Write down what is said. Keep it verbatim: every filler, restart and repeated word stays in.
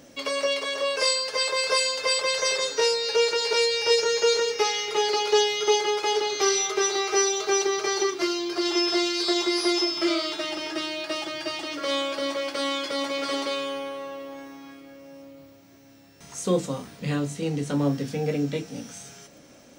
So far, we have seen the, some of the fingering techniques.